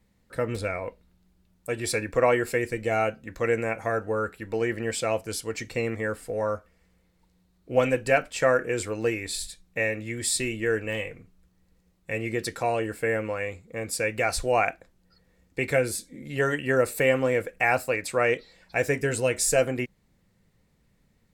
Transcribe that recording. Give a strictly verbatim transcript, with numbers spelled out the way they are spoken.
comes out. Like you said, you put all your faith in God, you put in that hard work, you believe in yourself, this is what you came here for. When the depth chart is released and you see your name and you get to call your family and say, guess what? Because you're you're a family of athletes, right? I think there's like seventy